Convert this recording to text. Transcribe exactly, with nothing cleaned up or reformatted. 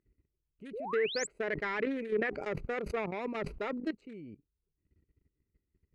किछ देशक सरकारी ऋणक स्तर सॅ हम स्तब्ध छी